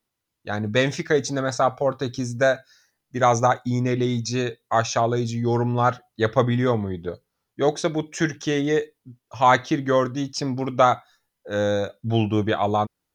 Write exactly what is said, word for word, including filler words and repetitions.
Yani Benfica için de mesela Portekiz'de biraz daha iğneleyici, aşağılayıcı yorumlar yapabiliyor muydu? Yoksa bu Türkiye'yi hakir gördüğü için burada e, bulduğu bir alan